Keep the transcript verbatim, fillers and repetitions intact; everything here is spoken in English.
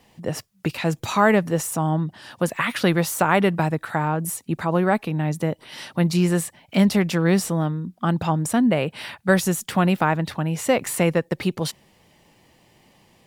this because part of this psalm was actually recited by the crowds. You probably recognized it when Jesus entered Jerusalem on Palm Sunday. Verses twenty-five and twenty-six say that the people